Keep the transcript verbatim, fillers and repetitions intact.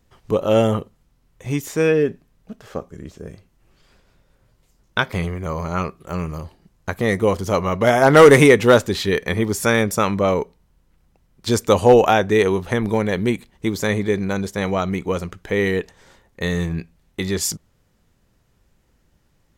But uh, he said, what the fuck did he say? I can't even know. I don't. I don't know. I can't go off the top of my. But I know that he addressed the shit, and he was saying something about just the whole idea of him going at Meek. He was saying he didn't understand why Meek wasn't prepared, and it just